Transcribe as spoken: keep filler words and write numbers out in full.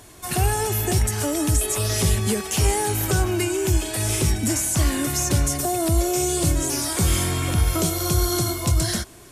Perfect host, your care for me deserves a toast.